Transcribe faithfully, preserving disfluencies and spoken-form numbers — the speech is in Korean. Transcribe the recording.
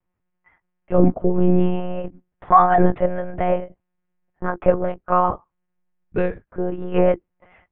좀 고민이 많이 됐는데 생각해보니까 그 이게